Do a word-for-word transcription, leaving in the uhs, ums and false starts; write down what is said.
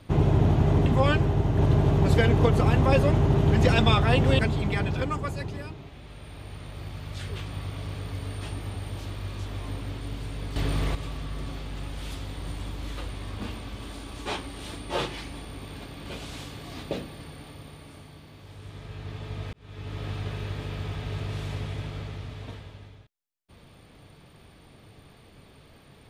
wollen. Das wäre eine kurze Einweisung. Wenn Sie einmal reingehen, kann ich Ihnen gerne drin noch was erklären.